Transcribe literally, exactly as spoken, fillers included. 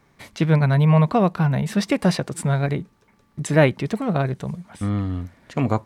自分が何者か分からない、そして他者とつながりづらいというところがあると思います。うん、しかも学